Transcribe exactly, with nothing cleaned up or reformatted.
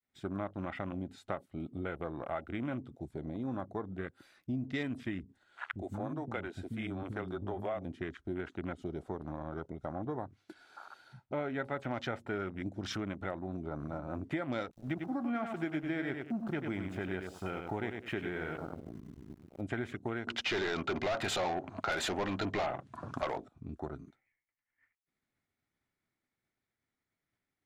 semnat un așa numit staff level agreement cu F M I, un acord de intenții cu fondul, care să fie un fel de dovadă în ceea ce privește mersul reformelor în Republica Moldova. Iar facem această incursiune prea lungă în, în temă. Din punctul dumneavoastră de vedere, cum trebuie înțeles corect cele, înțelese corect cele întâmplate sau care se vor întâmpla, mă rog, în curând?